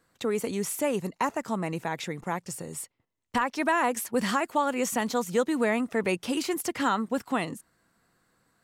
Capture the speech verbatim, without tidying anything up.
Factories that use safe and ethical manufacturing practices. Pack your bags with high-quality essentials you'll be wearing for vacations to come with Quince.